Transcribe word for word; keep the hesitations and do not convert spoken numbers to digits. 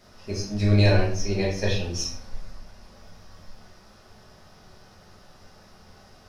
his junior and senior sessions.